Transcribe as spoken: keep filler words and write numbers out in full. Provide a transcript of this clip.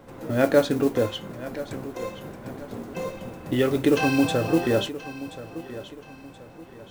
Me voy a quedar sin rupias. Me voy a quedar sin rupias. Y yo lo que quiero son muchas rupias.